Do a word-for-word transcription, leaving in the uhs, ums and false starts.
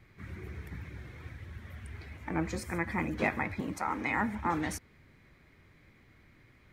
And I'm just going to kind of get my paint on there on this.